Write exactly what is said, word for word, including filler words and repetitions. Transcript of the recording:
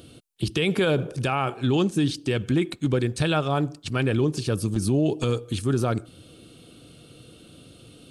Ich denke, da lohnt sich der Blick über den Tellerrand. Ich meine, der lohnt sich ja sowieso, äh, ich würde sagen,